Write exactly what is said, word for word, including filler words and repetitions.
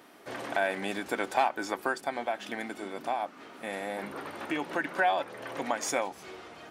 I made it to the top. This is the first time I've actually made it to the top, and feel pretty proud of myself.